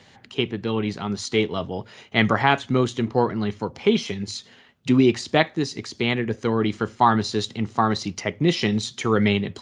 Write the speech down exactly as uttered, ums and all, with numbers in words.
capabilities on the state level? And perhaps most importantly for patients, do we expect this expanded authority for pharmacists and pharmacy technicians to remain in place?